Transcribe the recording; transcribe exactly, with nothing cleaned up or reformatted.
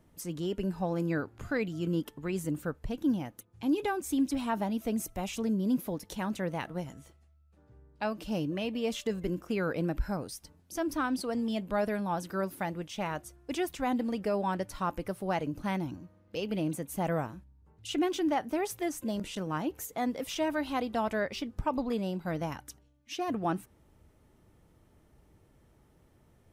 It's a gaping hole in your pretty unique reason for picking it, and you don't seem to have anything especially meaningful to counter that with. Okay, maybe I should have been clearer in my post. Sometimes when me and brother-in-law's girlfriend would chat, we just randomly go on the topic of wedding planning, baby names, et cetera. She mentioned that there's this name she likes, and if she ever had a daughter, she'd probably name her that. She had one